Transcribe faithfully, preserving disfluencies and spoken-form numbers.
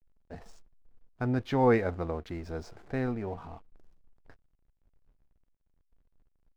this. And the joy of the Lord Jesus fill your heart.